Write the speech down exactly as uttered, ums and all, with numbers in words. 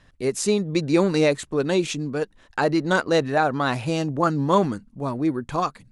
It seemed to be the only explanation, but I did not let it out of my hand one moment while we were talking.